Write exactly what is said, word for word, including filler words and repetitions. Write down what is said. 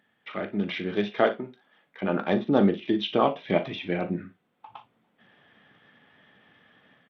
schreitenden Schwierigkeiten kann ein einzelner Mitgliedstaat fertig werden.